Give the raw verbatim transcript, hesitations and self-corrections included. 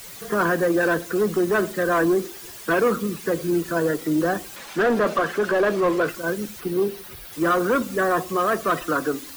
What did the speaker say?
sahada yarattığı güzel şerait ve ruh müstekini sayesinde ben de başka kalem yoldaşlarım kimi yazıp yaratmaya başladım.